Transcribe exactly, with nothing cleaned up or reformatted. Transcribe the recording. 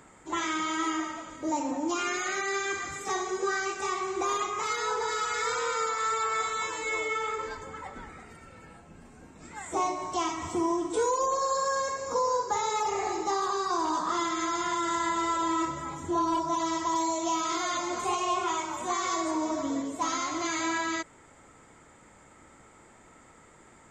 lenyap semua canda tawa. Setiap sujud ku berdoa, semoga kalian sehat selalu di sana.